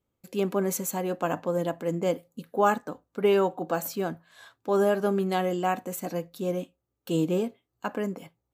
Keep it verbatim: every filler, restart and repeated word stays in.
tiempo necesario para poder aprender. Y cuarto, preocupación. Poder dominar el arte se requiere querer aprender.